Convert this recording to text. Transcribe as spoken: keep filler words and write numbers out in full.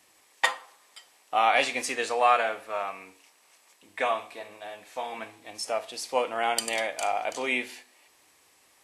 Uh, as you can see, there's a lot of um, gunk and, and foam and, and stuff just floating around in there. Uh, I believe